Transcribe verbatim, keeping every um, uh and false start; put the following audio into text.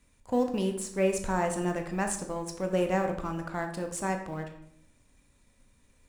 Cold meats, raised pies, and other comestibles were laid out upon the carved oak sideboard.